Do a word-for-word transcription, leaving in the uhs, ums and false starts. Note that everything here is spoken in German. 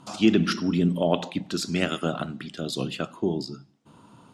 Auf jedem Studienort gibt es mehrere Anbieter solcher Kurse.